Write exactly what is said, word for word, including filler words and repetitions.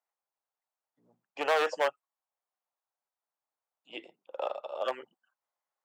Genau, jetzt mal je ähm